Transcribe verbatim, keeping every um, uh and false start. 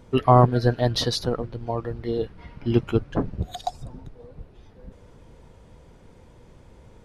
The little arm is an ancestor of the modern-day lute.